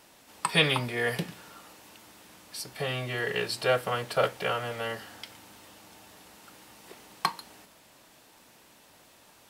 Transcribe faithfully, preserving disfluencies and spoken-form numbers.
pinion gear. The pinion gear is definitely tucked down in there.